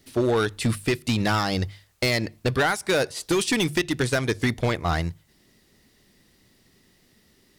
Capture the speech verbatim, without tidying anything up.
fifty-four to fifty-nine. And Nebraska still shooting fifty percent of the three-point line.